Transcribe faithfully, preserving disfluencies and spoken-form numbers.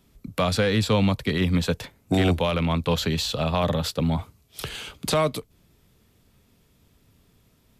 pääsee isommatkin ihmiset mm. kilpailemaan tosissaan ja harrastamaan. Mutta sä oot